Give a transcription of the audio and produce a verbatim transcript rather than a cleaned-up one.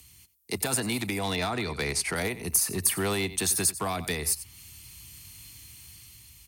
it doesn't need to be only audio based, right? It's it's really just this broad based.